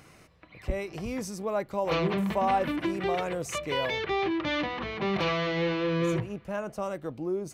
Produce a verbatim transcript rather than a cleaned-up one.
Okay, he uses what I call a root five E minor scale. It's an E pentatonic or blues